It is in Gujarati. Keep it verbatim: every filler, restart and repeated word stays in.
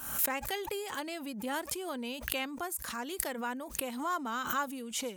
ફેકલ્ટી અને વિદ્યાર્થીઓને કેમ્પસ ખાલી કરવાનું કહેવામાં આવ્યું છે.